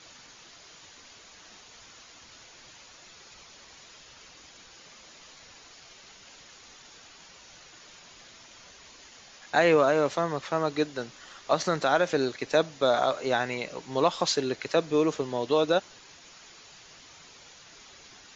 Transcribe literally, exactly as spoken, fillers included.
ايوه ايوه، فاهمك فاهمك جدا. اصلا انت عارف الكتاب، آه، يعني ملخص اللي الكتاب بيقوله في الموضوع ده.